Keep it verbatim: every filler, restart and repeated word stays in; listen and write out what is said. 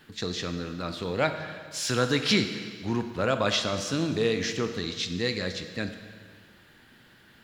çalışanlarından sonra sıradaki gruplara başlansın ve üç dört ay içinde gerçekten